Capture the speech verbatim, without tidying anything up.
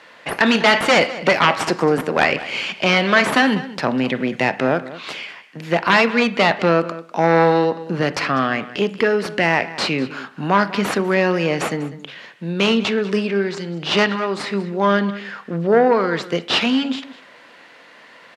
I mean, that's it. The obstacle is the way. And my son told me to read that book. The, I read that book all the time. It goes back to Marcus Aurelius and major leaders and generals who won wars that changed